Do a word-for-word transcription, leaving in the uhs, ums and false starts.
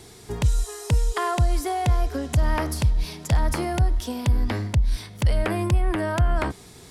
I wish that I could touch, touch you again, feeling in love.